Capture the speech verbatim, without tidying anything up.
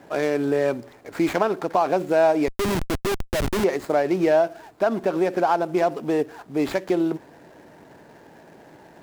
في شمال قطاع غزة يتم تغذية إسرائيلية تم تغذية العالم بها بشكل